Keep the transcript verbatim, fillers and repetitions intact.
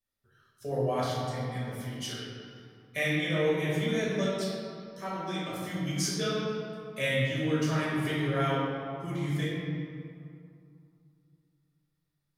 for Washington in the future. And, you know, if you had looked probably a few weeks ago and you were trying to figure out who do you think